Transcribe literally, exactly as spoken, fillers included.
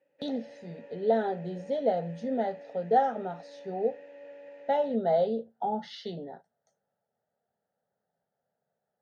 Il fut l'un des élèves du maître d'arts martiaux Pei Mei en Chine.